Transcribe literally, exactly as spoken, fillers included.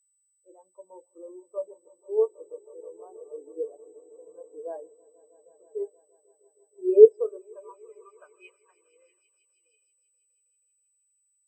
eran como productos defectuosos del ser humano y de la selección natural. Entonces, y eso lo están haciendo también a nivel